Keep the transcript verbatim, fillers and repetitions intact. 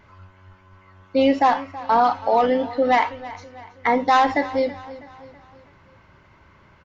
These are all incorrect and are simply